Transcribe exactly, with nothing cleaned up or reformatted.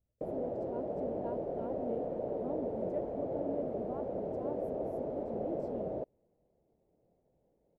चिंताक कारणे हम बजट होटल में रहबाक विचार सँ सहज नहि छी।